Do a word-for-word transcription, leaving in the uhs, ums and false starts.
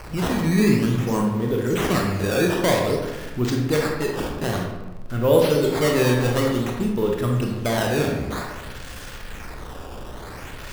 Missus Yu informed me that her son, Barry's father, was a desperate man, and also that several of the husband's people had come to Baron.